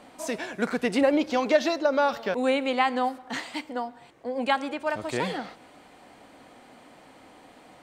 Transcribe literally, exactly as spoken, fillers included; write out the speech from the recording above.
C'est le côté dynamique et engagé de la marque. Oui, mais là, non. non. On garde l'idée pour la okay. prochaine?